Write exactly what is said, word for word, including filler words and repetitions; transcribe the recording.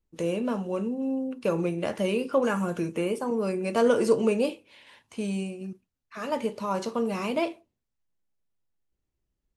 tế mà muốn kiểu mình đã thấy không đàng hoàng tử tế xong rồi người ta lợi dụng mình ấy thì khá là thiệt thòi cho con gái đấy.